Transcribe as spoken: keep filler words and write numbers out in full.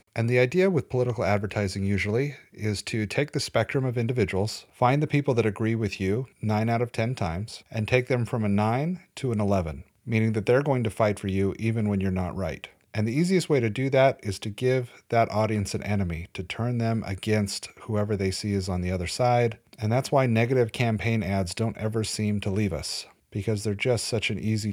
And the idea with political advertising usually is to take the spectrum of individuals, find the people that agree with you nine out of ten times, and take them from a nine to an eleven, meaning that they're going to fight for you even when you're not right. And the easiest way to do that is to give that audience an enemy, to turn them against whoever they see is on the other side. And that's why negative campaign ads don't ever seem to leave us, because they're just such an easy